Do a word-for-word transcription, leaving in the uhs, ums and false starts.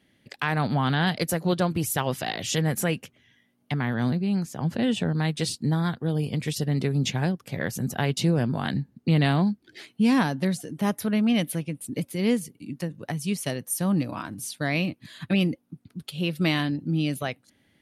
I don't wanna. It's like, well, don't be selfish. And it's like, am I really being selfish, or am I just not really interested in doing childcare since I too am one, you know? Yeah, there's, that's what I mean. It's like, it's, it's, it is, as you said, it's so nuanced, right? I mean, caveman me is like,